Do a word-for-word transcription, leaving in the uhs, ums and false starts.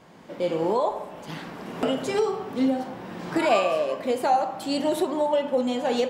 그대로 자, 뒤로 쭉 늘려. 그래. 그래서 뒤로 손목을 보내서 얘